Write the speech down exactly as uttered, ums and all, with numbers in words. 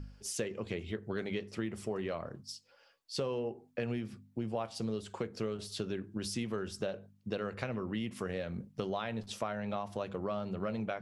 say, okay, here we're going to get three to four yards. So, and we've we've watched some of those quick throws to the receivers that that are kind of a read for him. The line is firing off like a run. The running back